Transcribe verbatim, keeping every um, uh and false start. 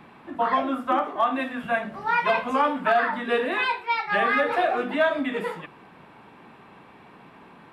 Babanızdan, annenizden yapılan vergileri devlete ödeyen birisiyim.